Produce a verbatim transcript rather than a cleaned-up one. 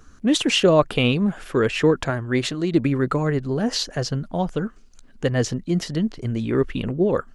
Mister Shaw came, for a short time recently, to be regarded less as an author than as an incident in the European war.